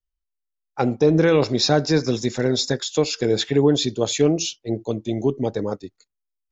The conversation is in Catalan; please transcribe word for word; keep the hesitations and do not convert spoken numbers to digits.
Entendre els missatges dels diferents textos que descriuen situacions en contingut matemàtic.